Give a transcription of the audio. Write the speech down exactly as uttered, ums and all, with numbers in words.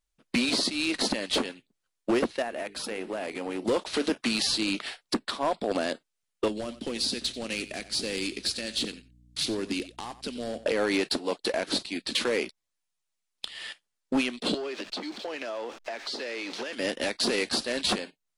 B C extension with that X A leg, and we look for the B C to complement the one point six one eight X A extension for the optimal area to look to execute the trade. We employ the two point oh X A limit, X A extension,